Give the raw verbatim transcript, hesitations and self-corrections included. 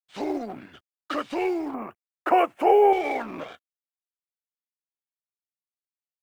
Cthulhu! Cthulhu! Cthulhu!